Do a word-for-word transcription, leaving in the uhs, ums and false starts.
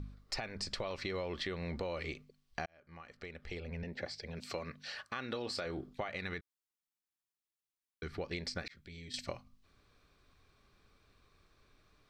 ten to twelve year old young boy uh, might have been appealing and interesting and fun, and also quite innovative of what the internet should be used for.